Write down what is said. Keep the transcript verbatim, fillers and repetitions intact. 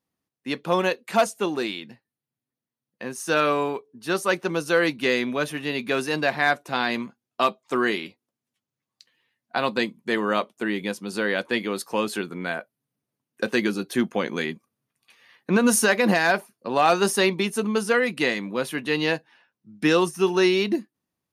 the opponent cuts the lead. And so, just like the Missouri game, West Virginia goes into halftime up three. I don't think they were up three against Missouri. I think it was closer than that. I think it was a two-point lead. And then the second half, a lot of the same beats of the Missouri game. West Virginia builds the lead,